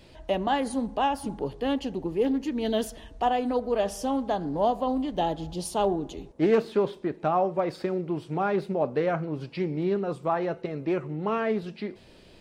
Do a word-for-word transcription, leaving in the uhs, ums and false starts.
É mais um passo importante do governo de Minas para a inauguração da nova unidade de saúde. Esse hospital vai ser um dos mais modernos de Minas, vai atender mais de